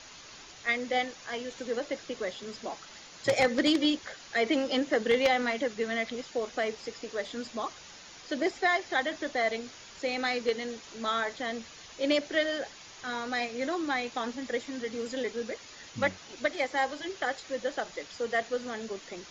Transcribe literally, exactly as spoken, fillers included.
and then I used to give a sixty questions mock. So every week, I think in February, I might have given at least four, five, sixty questions mock. So this way I started preparing. Same I did in March, and in April, uh, my you know my concentration reduced a little bit. But but yes, I was in touch with the subject, so that was one good thing.